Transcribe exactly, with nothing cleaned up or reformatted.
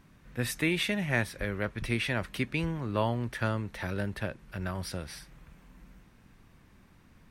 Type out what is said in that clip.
The station has a reputation of keeping long-term talented announcers.